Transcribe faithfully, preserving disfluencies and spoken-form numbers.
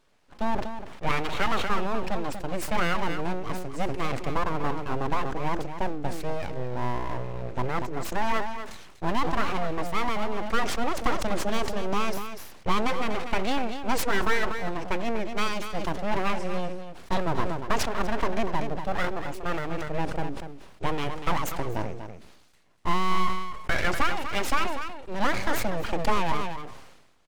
يعني خمس ممكن نستضيف فيها عدد من اساتذتنا الكبار علماء كليات الطب في الجامعات المصريه، ونطرح المساله للنقاش ونفتح تليفونات للناس، لان احنا محتاجين نسمع بعض ومحتاجين نتناقش في تطوير هذه المبادره. بشكر حضرتك جدا دكتور احمد عثمان عميد كليه الطب جامعه الاسكندريه. عشان عشان نلخص الحكايه